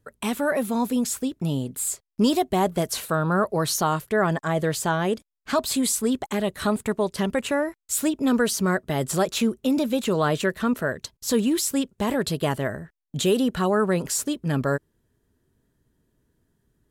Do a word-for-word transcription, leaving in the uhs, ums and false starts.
for ever-evolving sleep needs. Need a bed that's firmer or softer on either side? Helps you sleep at a comfortable temperature? Sleep Number Smart Beds let you individualize your comfort, so you sleep better together. J D Power ranks Sleep Number